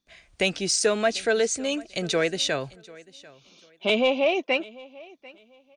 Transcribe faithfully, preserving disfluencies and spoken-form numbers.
Thank you so much for listening. Enjoy the show. Hey, hey, hey. Thank